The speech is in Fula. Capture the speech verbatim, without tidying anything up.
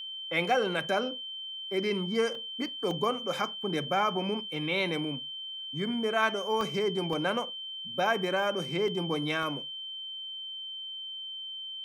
E ngal natal eɗen yi'a ɓiɗɗo gonɗo hakkunde baaba mum e nene mum, yummiraɗo o heedi mbo nano, baabiraɗo heedi mbo nyaamo.